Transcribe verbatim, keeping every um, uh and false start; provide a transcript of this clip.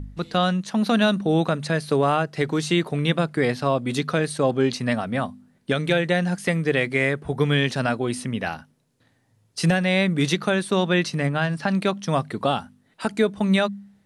부턴 청소년 보호감찰소와 대구시 공립학교에서 뮤지컬 수업을 진행하며 연결된 학생들에게 복음을 전하고 있습니다. 지난해 뮤지컬 수업을 진행한 산격중학교가 학교 폭력,